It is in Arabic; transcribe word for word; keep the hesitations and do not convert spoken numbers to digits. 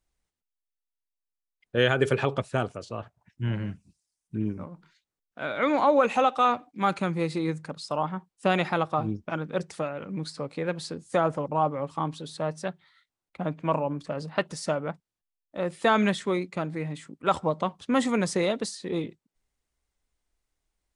ايه هذه في الحلقة الثالثة صح؟ امم عموما أول حلقة ما كان فيها شيء يذكر الصراحة. ثاني حلقة كانت ارتفع المستوى كذا، بس الثالثة والرابعة والخامسة والسادسة كانت مرة ممتازة، حتى السابعة. الثامنة شوي كان فيها شو لخبطة، بس ما أشوف إنها سيئة، بس